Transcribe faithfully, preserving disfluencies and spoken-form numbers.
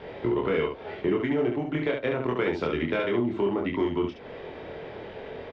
europeo e l'opinione pubblica era propensa ad evitare ogni forma di coinvolgimento.